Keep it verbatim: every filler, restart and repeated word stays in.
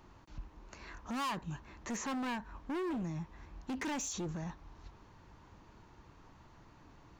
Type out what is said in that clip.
Ладно, ты самая умная и красивая.